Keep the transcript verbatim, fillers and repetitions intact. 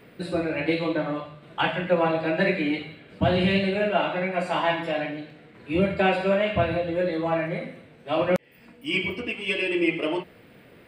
రెడీగా ఉంటానో అటువంటి వాళ్ళకందరికీ పదిహేను వేలు అదనంగా సహాయం చేయాలని, యూనిట్ కాస్ట్లోనే పదిహేను వేలు ఇవ్వాలని గవర్నమెంట్. ఈ పుత్తుటికి ఇయ్యలేని మీ ప్రభుత్వం